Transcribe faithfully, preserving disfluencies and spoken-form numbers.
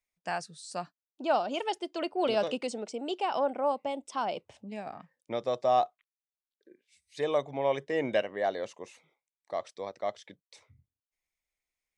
tää sussa? Joo, hirveästi tuli kuulijoitakin no, kysymyksiä. Mikä on Roopen type? Joo. No tota, silloin kun mulla oli Tinder vielä joskus kaksituhattakaksikymmentä